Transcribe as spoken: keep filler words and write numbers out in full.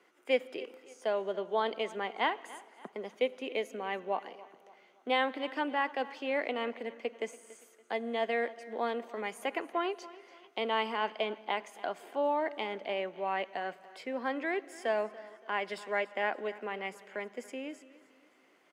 fifty. So well, the one is my x, and the fifty is my y. Now I'm going to come back up here, and I'm going to pick this another one for my second point, and I have an x of four and a y of two hundred, so I just write that with my nice parentheses.